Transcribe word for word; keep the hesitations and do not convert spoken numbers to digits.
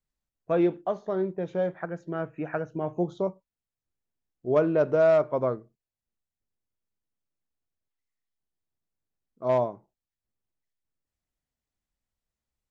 طيب اصلا انت شايف حاجه اسمها في حاجه اسمها فرصه، ولا ده قدر؟ اه.